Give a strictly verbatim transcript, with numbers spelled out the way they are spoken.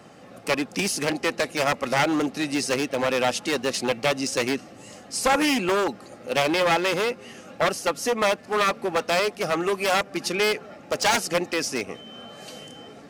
करीब तीस घंटे तक यहाँ प्रधानमंत्री जी सहित हमारे राष्ट्रीय अध्यक्ष नड्डा जी सहित सभी लोग रहने वाले हैं। और सबसे महत्वपूर्ण आपको बताएं कि हम लोग यहाँ पिछले पचास घंटे से हैं।